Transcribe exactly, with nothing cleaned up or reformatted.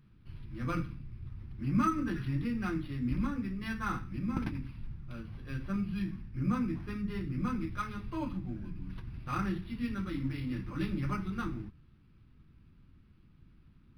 예발 미망의 진진난체 미망의 내다 미망의 삼수 미망의 셈제 미망의 강력 또 두고 나는 시즌 넘버 인베이네 돌랭 예발도 나고